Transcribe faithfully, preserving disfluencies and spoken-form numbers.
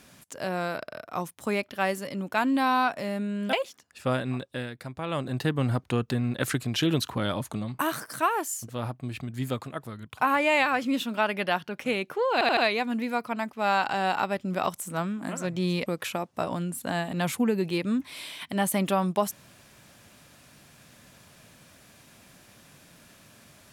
äh, auf Projektreise in Uganda. Ähm, Echt? Ich war in äh, Kampala und Entebbe und habe dort den African Children's Choir aufgenommen. Ach, krass. Und habe mich mit Viva Con Aqua getroffen. Ah, ja, ja, habe ich mir schon gerade gedacht. Okay, cool. Ja, mit Viva Con Aqua äh, arbeiten wir auch zusammen. Also ah. die Workshop bei uns äh, in der Schule gegeben, in der Saint John Boston.